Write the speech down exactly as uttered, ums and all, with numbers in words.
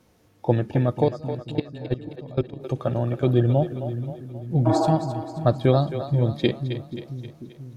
Come prima cosa chiede aiuto al tutto canonico del Mont, Augustin Mathurin Montier.